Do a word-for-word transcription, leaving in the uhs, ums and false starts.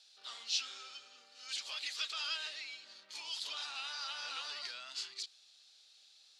Un jeu, tu crois qu'il ferait pareil pour toi? Alors les gars...